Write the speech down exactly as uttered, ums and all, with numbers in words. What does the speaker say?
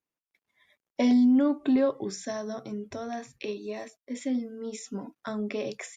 El núcleo usado en todas ellas es el mismo, aunque existen